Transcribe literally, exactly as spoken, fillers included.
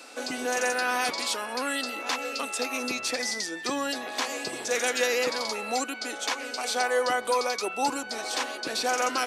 You know that I'm happy, so I'm ruining it. I'm taking these chances and doing it. You take up your head and we move the bitch. I shot it right, go like a Buddha bitch. Man, shout out my